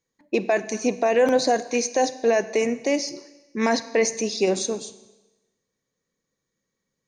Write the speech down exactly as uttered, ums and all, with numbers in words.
y participaron los artistas platenses más prestigiosos.